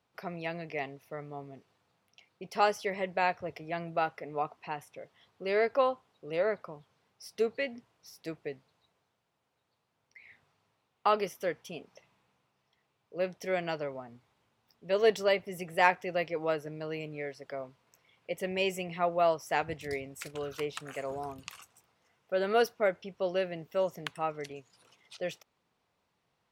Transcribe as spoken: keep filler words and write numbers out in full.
become young again for a moment. You toss your head back like a young buck and walk past her. Lyrical? Lyrical. Stupid? Stupid. August thirteenth. Lived through another one. Village life is exactly like it was a million years ago. It's amazing how well savagery and civilization get along. For the most part, people live in filth and poverty. There's